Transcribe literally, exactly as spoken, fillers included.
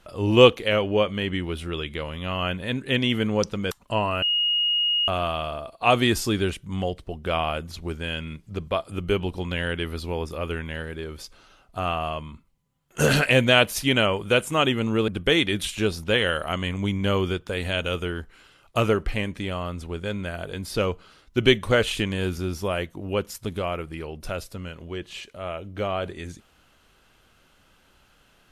look at what maybe was really going on, and, and even what the myth on. Uh, obviously, there's multiple gods within the the biblical narrative as well as other narratives, um, and that's you know that's not even really debate. It's just there. I mean, we know that they had other other pantheons within that, and so the big question is is like, what's the God of the Old Testament? Which uh, God is?